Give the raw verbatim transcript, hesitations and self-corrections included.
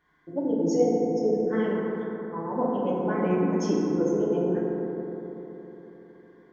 Lúc mình mới duyên duyên thứ hai mà có một cái bé thứ ba đến mà chị vừa duyên em ạ.